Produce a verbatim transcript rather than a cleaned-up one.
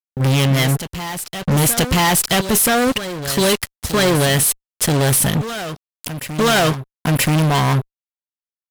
Missed a past episode? Missed a past episode? Playlist. Click playlist to listen. Hello, I'm Trina. Hello, I'm Trina Mall.